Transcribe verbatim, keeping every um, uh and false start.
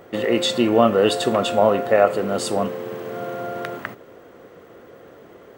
H D one, but there's too much multipath in this one.